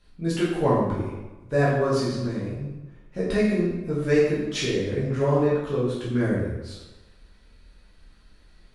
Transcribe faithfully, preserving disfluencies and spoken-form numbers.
Mister Quarmby, that was his name, had taken a vacant chair and drawn it close to Marian's.